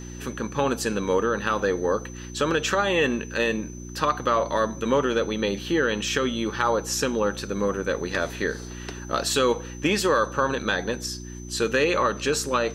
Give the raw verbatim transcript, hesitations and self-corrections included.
different components in the motor and how they work. So I'm going to try and, and talk about our, the motor that we made here and show you how it's similar to the motor that we have here. Uh, so these are our permanent magnets. So they are just like